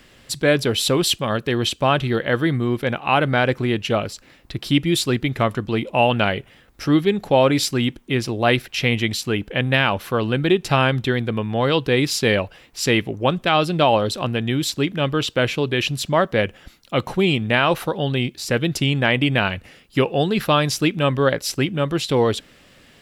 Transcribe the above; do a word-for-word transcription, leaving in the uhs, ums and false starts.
These beds are so smart, they respond to your every move and automatically adjust to keep you sleeping comfortably all night. Proven quality sleep is life-changing sleep. And now, for a limited time during the Memorial Day sale, save one thousand dollars on the new Sleep Number Special Edition Smart Bed, a queen, now for only seventeen ninety-nine. You'll only find Sleep Number at Sleep Number stores